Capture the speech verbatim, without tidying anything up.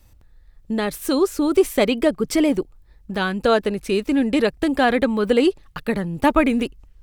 Nurse సూది సరిగ్గా గుచ్చలేదు, దాంతో అతని చేతి నుండి రక్తం కారటం మొదలై అక్కడంతా పడింది.